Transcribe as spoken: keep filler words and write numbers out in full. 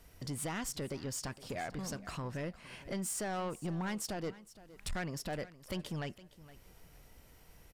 a disaster that you're stuck here because of COVID. And so your mind started turning, started thinking like,